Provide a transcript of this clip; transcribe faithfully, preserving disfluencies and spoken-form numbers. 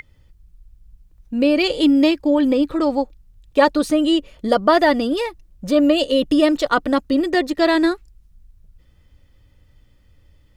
मेरे इन्ने कोल नेईं खड़ोवो! क्या तुसें गी लब्भा दा नेईं ऐ जे में ए टी ऐम्म च अपना पिन दर्ज करा ना आं?